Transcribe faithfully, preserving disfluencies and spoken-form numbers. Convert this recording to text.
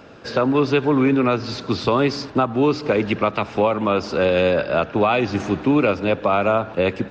Estamos evoluindo nas discussões na busca aí de plataformas é, atuais e futuras, né, para é, que